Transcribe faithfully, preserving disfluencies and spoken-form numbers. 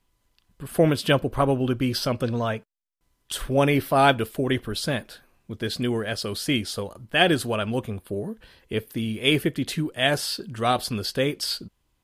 Performance jump will probably be something like twenty-five to forty percent with this newer S O C. So that is what I'm looking for. If the A fifty-two S drops in the States,